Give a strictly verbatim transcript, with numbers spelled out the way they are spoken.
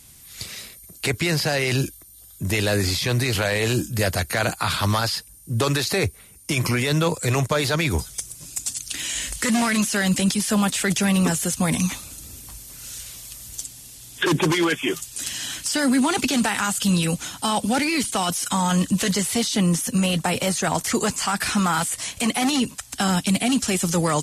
¿Qué piensa él de la decisión de Israel de atacar a Hamas donde esté, incluyendo en un país amigo? Good morning, sir, and thank you so much for joining us this morning. Good to be with you. Sir, we want to begin by asking you, uh, what are your thoughts on the decisions made by Israel to attack Hamas in any uh, in any place of the world,